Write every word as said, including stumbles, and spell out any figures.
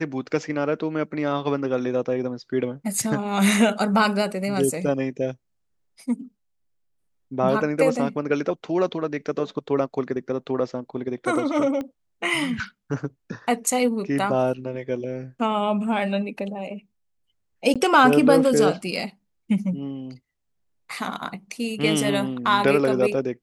भूत का सीन आ रहा है तो मैं अपनी आंख बंद कर लेता था एकदम स्पीड में। अच्छा। और भाग जाते थे वहां से। देखता नहीं था। भागता नहीं था, भागते बस थे। आंख बंद कर लेता, थोड़ा थोड़ा देखता था उसको, थोड़ा आँख खोल के देखता था, थोड़ा सा आँख खोल के देखता था उसको। अच्छा ही भूत कि था। बाहर ना निकला है। हाँ, बाहर ना निकल आए। एकदम आंख ही चलो बंद हो फिर। जाती है। हम्म। हाँ ठीक है, हम्म चलो हम्म, डर आगे लग कभी। जाता है देख